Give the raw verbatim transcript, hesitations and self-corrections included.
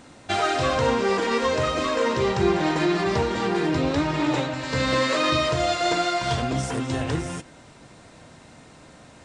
شمس العز